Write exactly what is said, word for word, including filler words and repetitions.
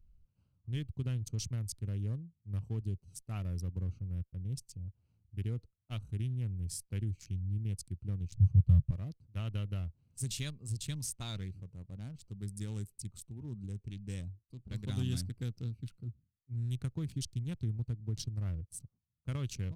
Он едет куда-нибудь в Ашмянский район, находит старое заброшенное поместье, берет охрененный старющий немецкий пленочный фотоаппарат. Да-да-да. Зачем, зачем старый фотоаппарат, чтобы сделать текстуру для три дэ? Тут программа. Походу есть какая-то фишка. Никакой фишки нету, ему так больше нравится. Короче,